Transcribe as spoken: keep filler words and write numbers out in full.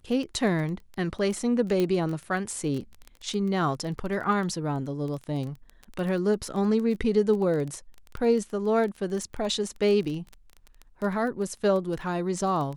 Kate turned, and placing the baby on the front seat, she knelt and put her arms around the little thing, but her lips only repeated the words, "Praise the Lord for this precious baby." Her heart was filled with high resolve.